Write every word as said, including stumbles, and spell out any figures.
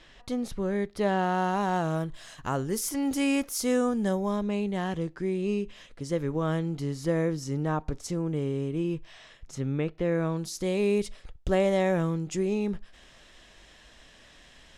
Were done. I'll listen to you tune, though I may not agree, 'cause everyone deserves an opportunity to make their own stage, to play their own dream.